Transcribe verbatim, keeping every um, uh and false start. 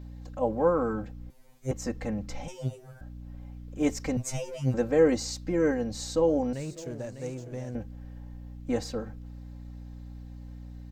a word, it's a container. It's containing the very spirit and soul nature that they've been, yes sir,